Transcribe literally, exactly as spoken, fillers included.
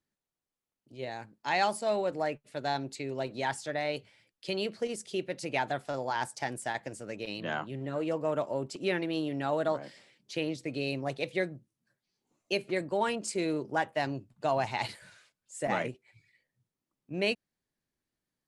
Yeah. I also would like for them to, like yesterday, can you please keep it together for the last ten seconds of the game? Yeah. You know, you'll go to O T, you know what I mean? You know, it'll right. change the game. Like if you're, if you're going to let them go ahead, say, right. make